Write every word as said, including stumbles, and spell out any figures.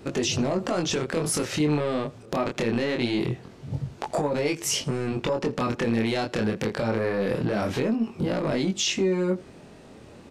parte și în alta, încercăm să fim partenerii corecți în toate parteneriatele pe care le avem, iar aici